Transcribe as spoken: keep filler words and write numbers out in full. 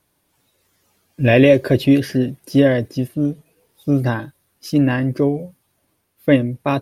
莱列克区是吉尔吉斯斯坦西南州份巴